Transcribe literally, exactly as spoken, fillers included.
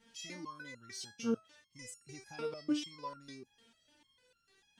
machine learning researcher. He's he's kind of a machine learning